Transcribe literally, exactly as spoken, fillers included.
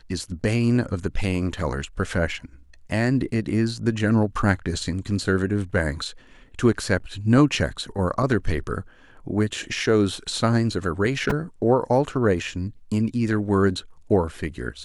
is the bane of the paying teller's profession, and it is the general practice in conservative banks to accept no checks or other paper which shows signs of erasure or alteration in either words or figures.